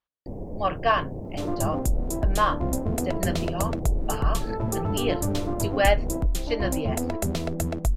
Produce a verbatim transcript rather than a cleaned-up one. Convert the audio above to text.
Morgan, eto, yma, defnyddio, bach, yn wir, diwedd, llenyddiaeth.